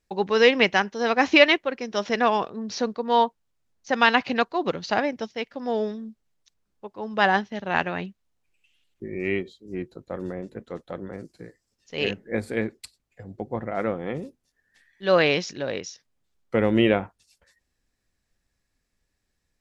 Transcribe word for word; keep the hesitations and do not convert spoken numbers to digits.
tampoco puedo irme tanto de vacaciones porque entonces no, son como semanas que no cobro, ¿sabes? Entonces es como un poco un balance raro ahí. Sí, sí, totalmente, totalmente. Es, Sí, es- es- es un poco raro, ¿eh? lo es, lo es. Pero mira,